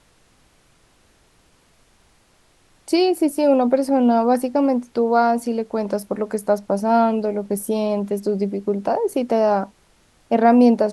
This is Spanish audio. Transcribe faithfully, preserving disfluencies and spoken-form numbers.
Sí, sí, sí, una persona, básicamente tú vas y le cuentas por lo que estás pasando, lo que sientes, tus dificultades y te da herramientas